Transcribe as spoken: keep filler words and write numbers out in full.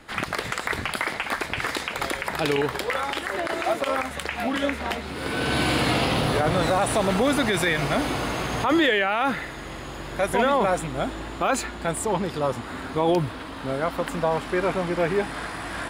Hallo. Ja, du hast doch eine Mose gesehen, ne? Haben wir, ja. Kannst du genau. auch nicht lassen, ne? Was? Kannst du auch nicht lassen. Warum? Naja, vierzehn Tage später schon wieder hier.